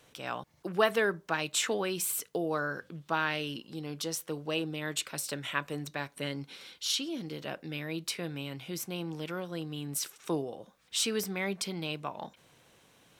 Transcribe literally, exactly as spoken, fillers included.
Gail, whether by choice or by, you know, just the way marriage custom happens back then, she ended up married to a man whose name literally means fool. She was married to Nabal.